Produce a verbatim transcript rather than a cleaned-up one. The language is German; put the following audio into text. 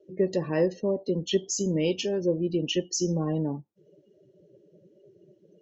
entwickelte Halford den Gypsy Major sowie den Gypsy Minor.